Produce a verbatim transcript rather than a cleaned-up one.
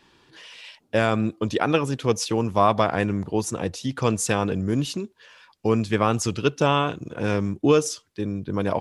Ähm, und die andere Situation war bei einem großen I T-Konzern in München. Und wir waren zu dritt da, ähm, Urs, den, den man ja auch